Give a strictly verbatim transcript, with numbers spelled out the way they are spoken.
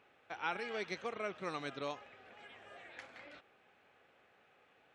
Arriba y que corra el cronómetro.